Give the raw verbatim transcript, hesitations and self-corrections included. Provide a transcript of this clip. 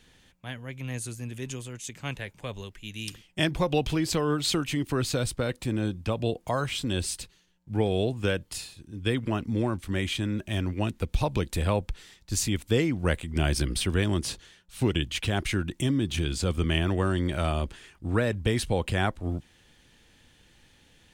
might recognize those individuals, urge to contact Pueblo P D. And Pueblo police are searching for a suspect in a double arsonist role that they want more information and want the public to help to see if they recognize him. Surveillance footage captured images of the man wearing a red baseball cap,